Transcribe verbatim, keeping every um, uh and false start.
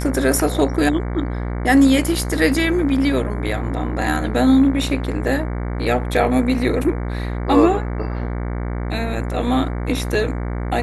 strese sokuyor ama yani yetiştireceğimi biliyorum bir yandan da, yani ben onu bir şekilde yapacağımı biliyorum ama Doğru. evet, ama işte